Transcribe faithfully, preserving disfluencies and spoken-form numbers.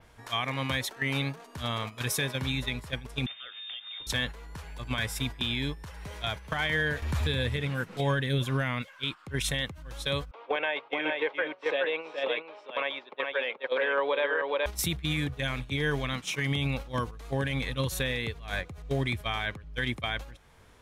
bottom of my screen, um, but it says I'm using seventeen percent of my C P U. Uh, prior to hitting record, it was around eight percent or so. When I do when I different, do different settings, settings like when I use a different encoder or whatever, or whatever, C P U down here when I'm streaming or recording, it'll say like forty-five or thirty-five percent.